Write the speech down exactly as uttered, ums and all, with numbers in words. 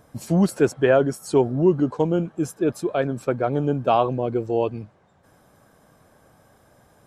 Am Fuß des Berges zur Ruhe gekommen, ist er zu einem vergangenen Dharma geworden.